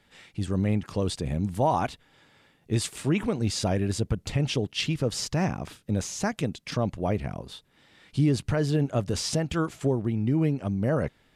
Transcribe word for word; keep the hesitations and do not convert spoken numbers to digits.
He's remained close to him. Vaught is frequently cited as a potential chief of staff in a second Trump White House. He is president of the Center for Renewing America.